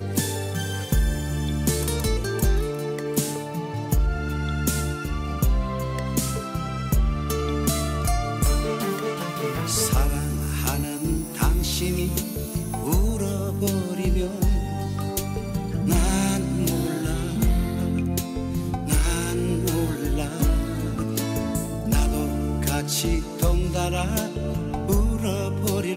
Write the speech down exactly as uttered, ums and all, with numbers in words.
사랑하는 당신이 울어버리면 난 몰라, 난 몰라. 나도 같이 덩달아 울어버릴